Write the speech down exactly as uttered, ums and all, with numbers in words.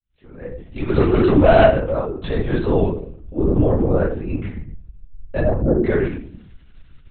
He was a little lad about ten years old, with a marble, I think, and a Mercury.